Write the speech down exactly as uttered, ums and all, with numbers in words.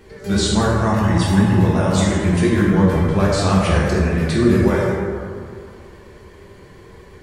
The Smart Properties window allows you to configure more complex objects in an intuitive way.